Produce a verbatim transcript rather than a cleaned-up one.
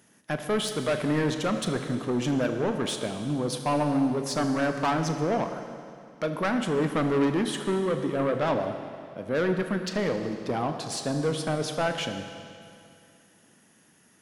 At first, the buccaneers jumped to the conclusion that Wolverstone was following with some rare prize of war, but gradually from the reduced crew of the Arabella, a very different tale leaked out to stem their satisfaction.